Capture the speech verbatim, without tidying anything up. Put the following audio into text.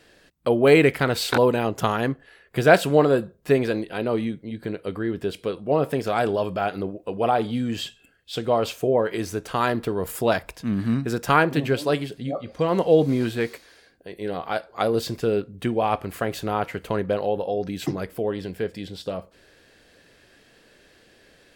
a way to kind of slow down time. Because that's one of the things, and I know you, you can agree with this, but one of the things that I love about it and the, what I use cigars for is the time to reflect. Mm-hmm. Is a time to just, like you, you, you put on the old music. You know, I, I listen to doo-wop and Frank Sinatra, Tony Bennett, all the oldies from like forties and fifties and stuff.